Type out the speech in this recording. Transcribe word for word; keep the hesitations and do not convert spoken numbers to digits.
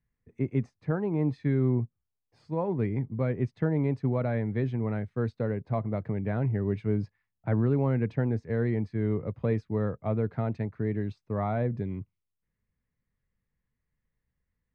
it, it's turning into slowly, but it's turning into what I envisioned when I first started talking about coming down here, which was I really wanted to turn this area into a place where other content creators thrived and